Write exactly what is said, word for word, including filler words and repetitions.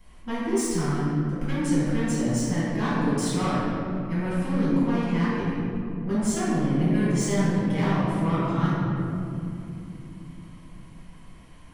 By this time, the prince and princess had got a good start and were feeling quite happy, when suddenly they heard the sound of a gallop far behind them.